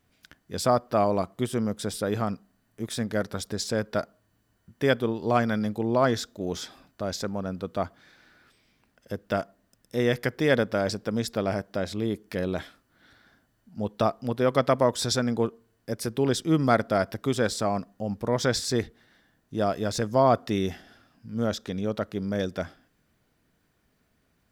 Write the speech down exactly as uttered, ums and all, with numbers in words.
Ja saattaa olla kysymyksessä ihan yksinkertaisesti se, että tietynlainen niin kuin laiskuus tai semmoinen, tota, että ei ehkä tiedetä edes, että mistä lähdettäisiin liikkeelle, mutta, mutta joka tapauksessa se, niin kuin, että se tulisi ymmärtää, että kyseessä on, on prosessi ja, ja se vaatii myöskin jotakin meiltä